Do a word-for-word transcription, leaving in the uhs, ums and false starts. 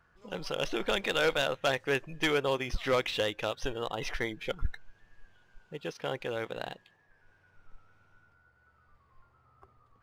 I'm sorry, I still can't get over the fact that we're doing all these drug shake-ups in an ice cream truck. I just can't get over that.